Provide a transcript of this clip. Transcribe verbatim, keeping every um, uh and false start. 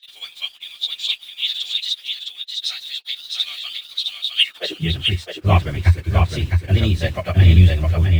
Using police, last week, Catholic, Catholic, and then he said, propped up many, using, propped up many.